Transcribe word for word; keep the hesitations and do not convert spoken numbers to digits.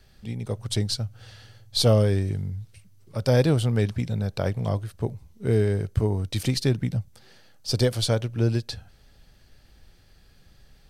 de egentlig godt kunne tænke sig. Så, øh, og der er det jo sådan med elbilerne, at der er ikke nogen afgift på, øh, på de fleste elbiler. Så derfor så er det blevet lidt